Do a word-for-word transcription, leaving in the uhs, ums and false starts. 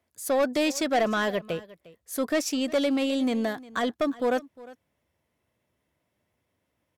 സോദ്ദേശ്യപരമാകട്ടെ സുഖശീതളിമയിൽ നിന്ന് അല്പം പുറ